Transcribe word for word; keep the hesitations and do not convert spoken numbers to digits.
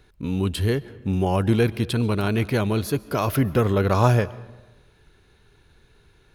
مجھے modular kitchen بنانے کے عمل سے کافی ڈر لگ رہا ہے۔